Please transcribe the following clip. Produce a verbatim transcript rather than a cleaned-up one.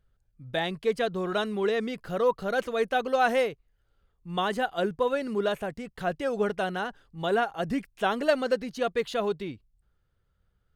बँकेच्या धोरणांमुळे मी खरोखरच वैतागलो आहे. माझ्या अल्पवयीन मुलासाठी खाते उघडताना मला अधिक चांगल्या मदतीची अपेक्षा होती.